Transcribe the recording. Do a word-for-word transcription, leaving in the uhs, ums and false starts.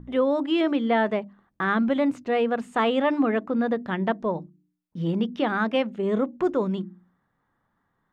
രോഗിയുമില്ലാതെ ambulance driver siren മുഴക്കുന്നത് കണ്ടപ്പോ എനിക്ക് ആകെ വെറുപ്പ് തോന്നി.